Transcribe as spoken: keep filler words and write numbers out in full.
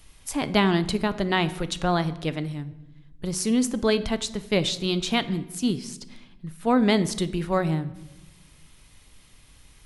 sat down and took out the knife which Bella had given him. But as soon as the blade touched the fish, the enchantment ceased, and four men stood before him.